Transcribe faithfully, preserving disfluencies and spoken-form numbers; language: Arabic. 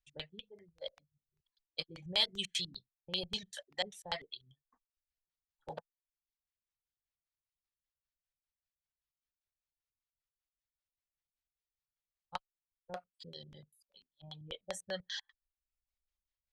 بجيب اللي دماغي فيه، هي دي الف... ده الفرق يعني. يعني بس